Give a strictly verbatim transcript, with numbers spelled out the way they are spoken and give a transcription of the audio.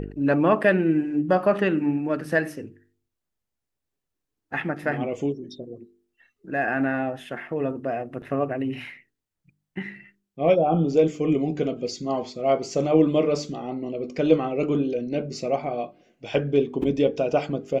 لما هو كان بقى قاتل متسلسل، احمد ما فهمي. اعرفوش بصراحه. لا انا اشرحهولك بقى، بتفرج عليه. اه يا عم زي الفل، ممكن ابقى اسمعه بصراحه، بس انا اول مره اسمع عنه. انا بتكلم عن رجل العناب بصراحه، بحب الكوميديا بتاعت احمد فهمي.